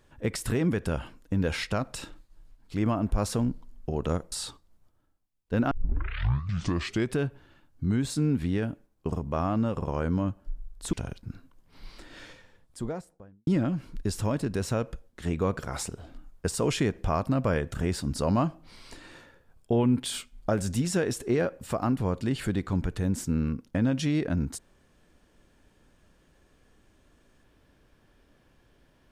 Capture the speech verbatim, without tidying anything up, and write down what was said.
Extremwetter in der Stadt, Klimaanpassung oder s. Denn an dieser Städte müssen wir urbane Räume zugestalten. Zu Gast bei mir ist heute deshalb Gregor Grassl, Associate Partner bei Drees und Sommer. Und als dieser ist er verantwortlich für die Kompetenzen Energy and